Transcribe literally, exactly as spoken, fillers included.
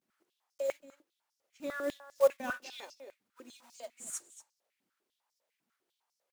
Karen, what about you? What do you miss?